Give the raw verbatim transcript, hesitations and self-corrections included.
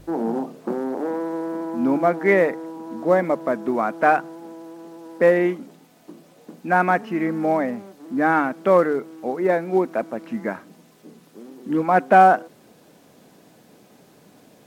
Numage goema paduata pei namachirimoe nya toru o ia nguta pachiga. Nyumata